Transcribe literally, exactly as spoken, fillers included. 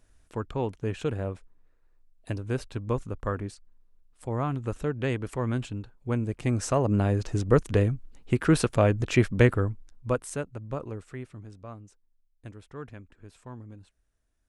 foretold they should have, and this to both the parties. For on the third day before mentioned, when the king solemnized his birthday, he crucified the chief baker, but set the butler free from his bonds, and restored him to his former ministry.